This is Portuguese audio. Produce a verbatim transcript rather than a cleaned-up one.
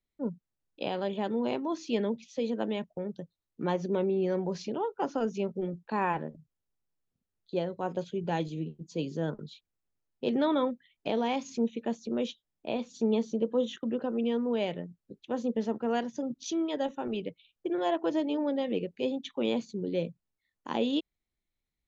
Hum, Ela já não é mocinha, não que seja da minha conta, mas uma menina mocinha não vai ficar sozinha com um cara que é quase da sua idade, de vinte e seis anos. Ele, não, não, ela é assim, fica assim, mas é assim, é assim. Depois descobriu que a menina não era. Tipo assim, pensava que ela era santinha da família. E não era coisa nenhuma, né, amiga? Porque a gente conhece mulher. Aí